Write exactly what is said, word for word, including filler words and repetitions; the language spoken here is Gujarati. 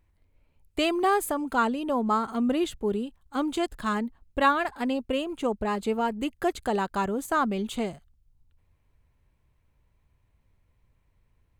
તેમના સમકાલીનોમાં અમરીશ પુરી, અમજદ ખાન, પ્રાણ અને પ્રેમ ચોપરા જેવા દિગ્ગજ કલાકારો સામેલ છે.